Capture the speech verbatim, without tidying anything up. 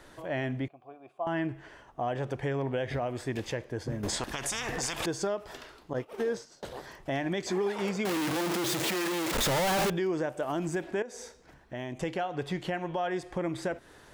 and be completely fine. Uh, I just have to pay a little bit extra, obviously, to check this in. So that's it. Zip this up like this, and it makes it really easy when you're going through security. So all I have to do is I have to unzip this and take out the two camera bodies, put them separate.